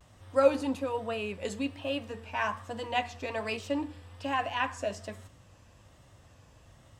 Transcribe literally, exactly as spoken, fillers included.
rose into a wave as we paved the path for the next generation to have access to